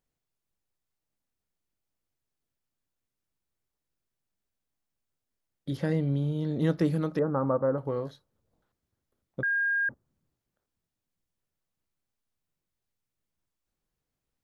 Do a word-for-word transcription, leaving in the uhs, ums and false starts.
Hija de mil. Y no te dijo, no te dio nada más para los juegos.